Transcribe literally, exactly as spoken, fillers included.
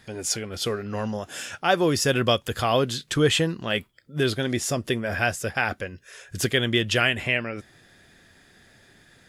And it's going to sort of normalize. I've always said it about the college tuition. Like, there's going to be something that has to happen. It's going to be a giant hammer.